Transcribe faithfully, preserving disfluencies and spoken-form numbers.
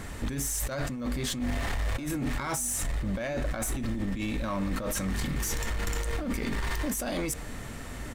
this starting location isn't as bad as it would be on Gods and Kings. Okay, Siamese